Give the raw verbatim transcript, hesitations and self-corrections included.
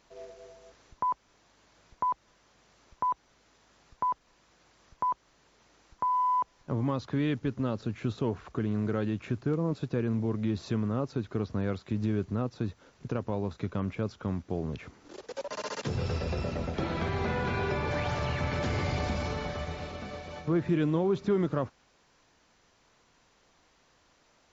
В Москве пятнадцать часов, в Калининграде четырнадцать, Оренбурге семнадцать, Красноярске девятнадцать, Петропавловске-Камчатском полночь. В эфире новости, у микрофона